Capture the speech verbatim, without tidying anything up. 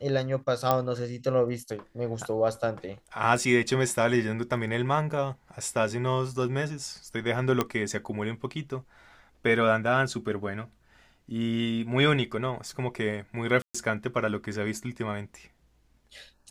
el año pasado, no sé si te lo viste, me gustó bastante. Ah, sí, de hecho me estaba leyendo también el manga hasta hace unos dos meses. Estoy dejando lo que se acumule un poquito, pero andaban súper bueno y muy único, ¿no? Es como que muy refrescante para lo que se ha visto últimamente.